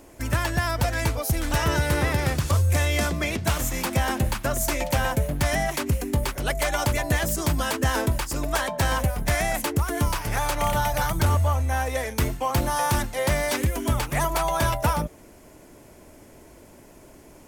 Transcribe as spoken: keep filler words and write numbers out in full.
Olvidarla, pero es imposible. Porque ella es mi tóxica, tóxica, eh. La que no tiene su maldad, su maldad, eh. Ella no la cambio por nadie ni por nada, eh. Ella me voy a estar.